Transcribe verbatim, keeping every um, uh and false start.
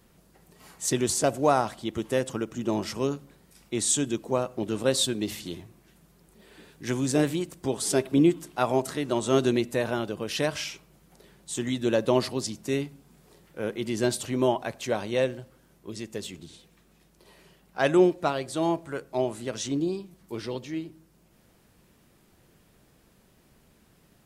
C'est le savoir qui est peut-être le plus dangereux et ce de quoi on devrait se méfier. Je vous invite pour cinq minutes à rentrer dans un de mes terrains de recherche, celui de la dangerosité euh, et des instruments actuariels aux États-Unis. Allons par exemple en Virginie, aujourd'hui.